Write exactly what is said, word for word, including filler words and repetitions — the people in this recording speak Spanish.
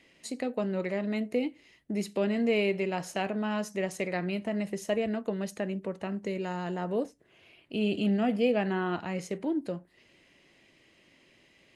música cuando realmente disponen de, de las armas, de las herramientas necesarias, ¿no? Como es tan importante la, la voz y, y no llegan a, a ese punto.